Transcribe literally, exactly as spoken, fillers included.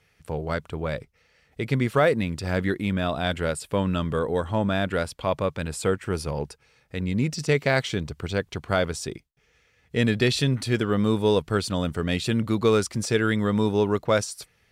wiped away. It can be frightening to have your email address, phone number, or home address pop up in a search result, and you need to take action to protect your privacy. In addition to the removal of personal information, Google is considering removal requests